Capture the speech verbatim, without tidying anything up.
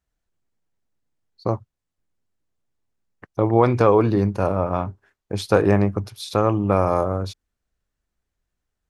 صح. طب وانت قول لي انت اشت... يعني كنت بتشتغل